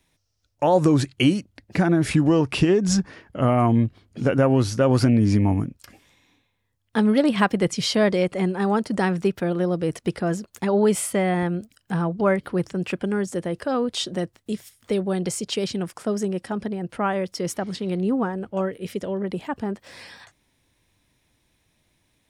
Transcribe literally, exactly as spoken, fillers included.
all those eight kind of, if you will, kids, um, that, that was that was an easy moment. I'm really happy that you shared it, and I want to dive deeper a little bit because I always um, uh, work with entrepreneurs that I coach that if they were in the situation of closing a company and prior to establishing a new one, or if it already happened,